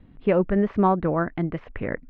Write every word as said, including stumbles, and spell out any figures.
He opened the small door and disappeared.